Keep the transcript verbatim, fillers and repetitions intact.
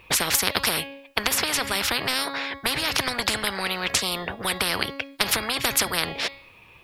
yourself, say, okay, in this phase of life right now, maybe I can only do my morning routine one day a week. And for me, that's a win.